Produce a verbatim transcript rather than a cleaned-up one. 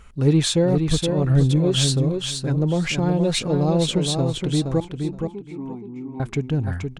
Lady Sarah Lady puts Sarah on her newest silks, and the Marchioness allows herself to be brought to be brought after dinner. After dinner.